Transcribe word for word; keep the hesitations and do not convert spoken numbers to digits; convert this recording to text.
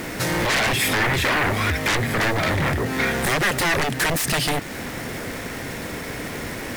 Ich freue mich auch. Danke für deine Einladung. Roboter und künstliche